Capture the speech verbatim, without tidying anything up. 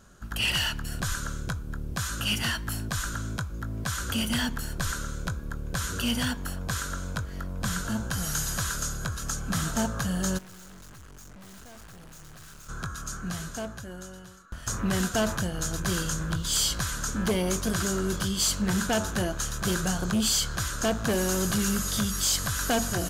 Get up. Get up. Get up. Get up. Même pas peur. Même pas peur des miches, d'être godiche. Même pas peur des barbiches. Pas peur du kitsch. Pas peur.